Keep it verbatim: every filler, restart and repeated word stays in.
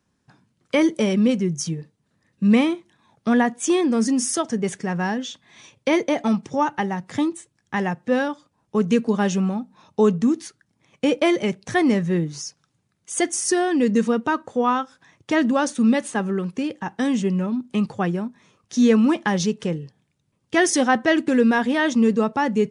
Elle est aimée de Dieu, mais on la tient dans une sorte d'esclavage. Elle est en proie à la crainte, à la peur, au découragement, au doute, et elle est très nerveuse. Cette sœur ne devrait pas croire qu'elle doit soumettre sa volonté à un jeune homme incroyant qui est moins âgé qu'elle. Qu'elle se rappelle que le mariage ne doit pas détruire